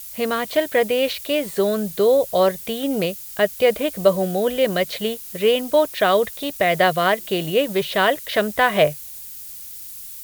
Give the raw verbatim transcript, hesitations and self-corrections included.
हिमाचल प्रदेश के ज़ोन दो और तीन में अत्यधिक बहुमूल्य मछली रेनबो ट्राउट की पैदावार के लिए विशाल क्षमता है।